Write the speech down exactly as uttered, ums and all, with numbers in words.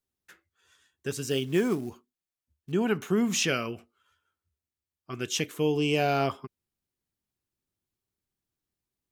This is a new, new and improved show on the Chick Foley. Uh,